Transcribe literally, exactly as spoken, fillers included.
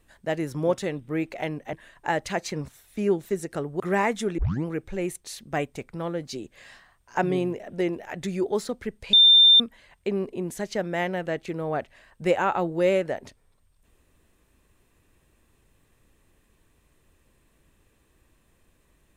that is mortar and brick and, and uh, touch and feel physical, gradually being replaced by technology. I mean, mm. then do you also prepare them in, in such a manner that, you know what, they are aware that